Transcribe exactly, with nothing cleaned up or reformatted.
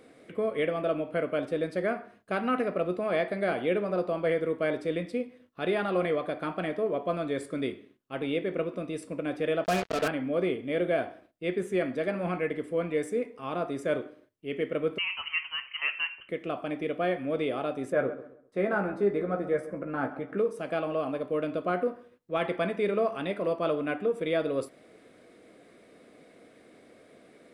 ఏడు వందల ముప్పై రూపాయలు చెల్లించగా కర్ణాటక ప్రభుత్వం ఏకంగా ఏడు వందల తొంభై ఐదు రూపాయలు చెల్లించి హర్యానాలోని ఒక కంపెనీతో ఒప్పందం చేసుకుంది. అటు ఏపీ ప్రభుత్వం తీసుకుంటున్న చర్యలపై ప్రధాని మోదీ నేరుగా ఏపీ సీఎం జగన్మోహన్ రెడ్డికి ఫోన్ చేసి ఆరా తీశారు. ఏపీ ప్రభుత్వం కిట్ల పనితీరుపై మోదీ ఆరా తీశారు. చైనా నుంచి దిగుమతి చేసుకుంటున్న కిట్లు సకాలంలో అందకపోవడంతో పాటు వాటి పనితీరులో అనేక లోపాలు ఉన్నట్లు ఫిర్యాదులు వస్తున్నాయి.